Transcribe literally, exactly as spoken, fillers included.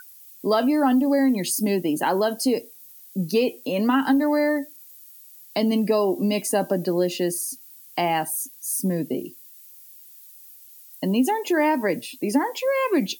love your underwear and your smoothies. I love to get in my underwear and then go mix up a delicious ass smoothie. And these aren't your average. These aren't your average